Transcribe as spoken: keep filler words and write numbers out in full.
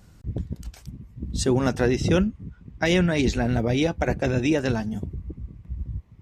Según la tradición, hay una isla en la bahía para cada día del año.